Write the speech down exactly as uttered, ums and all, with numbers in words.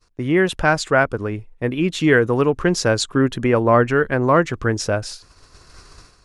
The years passed rapidly, and each year the little princess grew to be a larger and larger princess.